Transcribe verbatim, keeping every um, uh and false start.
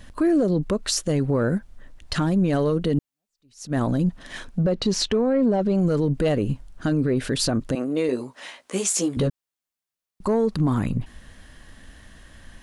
Queer little books they were, time-yellowed and smelling, but to story-loving little Betty, hungry for something new, they seemed a gold mine.